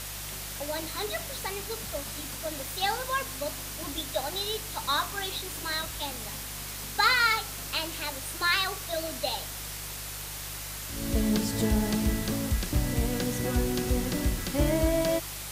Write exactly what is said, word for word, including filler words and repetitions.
one hundred percent of the proceeds from the sale of our book will be donated to Operation Smile Canada. Bye, and have a smile-filled day. There's joy, there's wonder.